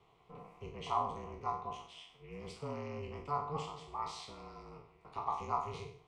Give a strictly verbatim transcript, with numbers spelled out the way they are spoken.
y dexamos de evitar cosas. Y esto de evitar cosas, más eh, capacidad física.